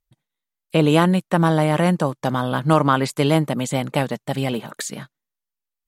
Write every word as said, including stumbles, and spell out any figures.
eli jännittämällä ja rentouttamalla normaalisti lentämiseen käytettäviä lihaksia.